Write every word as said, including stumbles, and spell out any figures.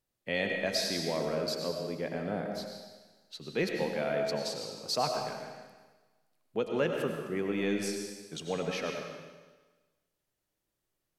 and S C Juarez of Liga M X, so the baseball guy is also a soccer guy. What Ledford really is, is one of the sharper.